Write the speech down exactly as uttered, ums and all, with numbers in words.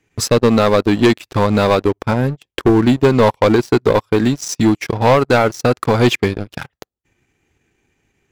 صد و نود و یک تا نود و پنج تولید ناخالص داخلی سی و چهار درصد کاهش پیدا کرد.